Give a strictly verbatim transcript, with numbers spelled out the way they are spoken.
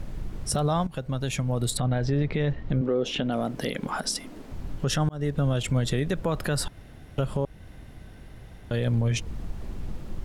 سلام خدمت شما دوستان عزیزی که امروز شنونده ما هستیم. خوش آمدید به مجموعه جدید پادکست خود مجد